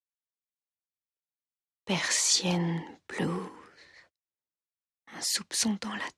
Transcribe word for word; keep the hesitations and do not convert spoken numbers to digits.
Persienne blues. Un soupçon dans la